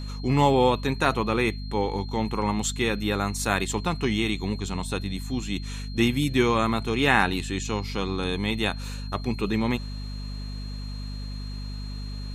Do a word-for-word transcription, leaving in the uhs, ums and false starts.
Un nuovo attentato ad Aleppo contro la moschea di Al-Ansari. Soltanto ieri comunque sono stati diffusi dei video amatoriali sui social media, appunto dei momenti